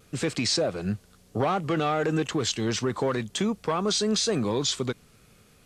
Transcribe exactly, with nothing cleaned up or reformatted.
In fifty-seven, Rod Bernard and the Twisters recorded two promising singles for the